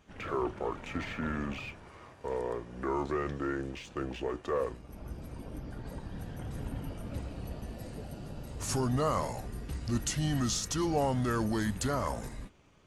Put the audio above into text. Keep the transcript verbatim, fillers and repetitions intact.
tear apart tissues, uh, nerve endings, things like that. For now, the team is still on their way down.